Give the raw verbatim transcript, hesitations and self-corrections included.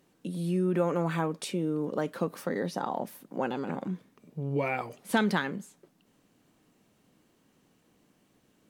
you don't know how to, like, cook for yourself when I'm at home. Wow. Sometimes.